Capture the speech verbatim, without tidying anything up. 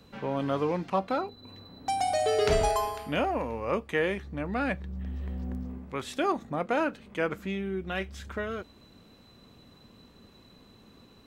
Will another one pop out? No, okay, never mind. But still, not bad. Got a few Knight's Crest.